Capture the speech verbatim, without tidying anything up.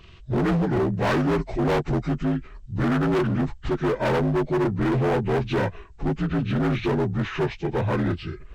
মনে হলো বাইরের খোলা প্রকৃতি, বিল্ডিং এর লিফট থেকে আরম্ভ করে বের হওয়া দরজা, প্রতিটি জিনিস যেন বিশ্বস্ততা হারিয়েছে।